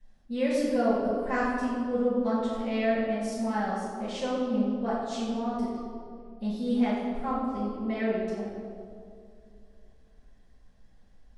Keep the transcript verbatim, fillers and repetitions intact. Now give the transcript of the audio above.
Years ago, a crafty little bunch of hair and smiles had shown him what she wanted, and he had promptly married her.